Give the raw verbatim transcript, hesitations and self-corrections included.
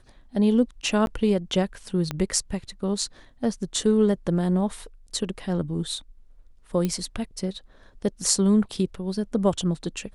and he looked sharply at Jack through his big spectacles as the two led the man off to the calaboose, for he suspected that the saloon keeper was at the bottom of the trick.